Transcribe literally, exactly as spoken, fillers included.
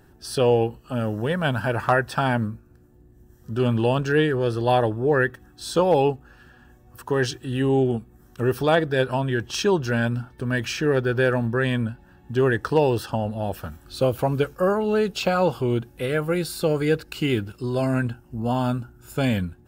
So uh, women had a hard time doing laundry. It was a lot of work. So, of course, you reflect that on your children to make sure that they don't bring dirty clothes home often. So from the early childhood, every Soviet kid learned one thing.